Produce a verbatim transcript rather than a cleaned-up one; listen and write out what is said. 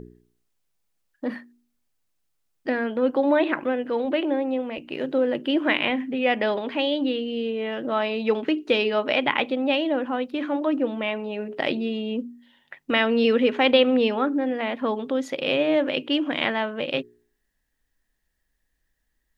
À, tôi cũng mới học nên cũng không biết nữa, nhưng mà kiểu tôi là ký họa, đi ra đường thấy cái gì rồi dùng viết chì rồi vẽ đại trên giấy rồi thôi, chứ không có dùng màu nhiều, tại vì màu nhiều thì phải đem nhiều á, nên là thường tôi sẽ vẽ ký họa là vẽ.